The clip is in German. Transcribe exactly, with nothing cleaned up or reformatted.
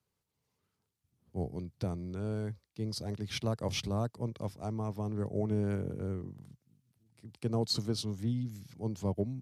Oh, und dann äh, ging es eigentlich Schlag auf Schlag und auf einmal waren wir ohne äh, genau zu wissen, wie und warum